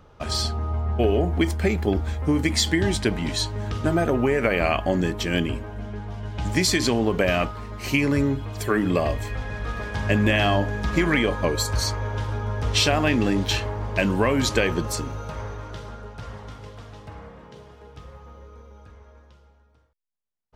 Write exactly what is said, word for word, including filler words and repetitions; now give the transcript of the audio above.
us, or with people who have experienced abuse, no matter where they are on their journey. This is all about healing through love. And now, here are your hosts, Charlene Lynch and Rose Davidson.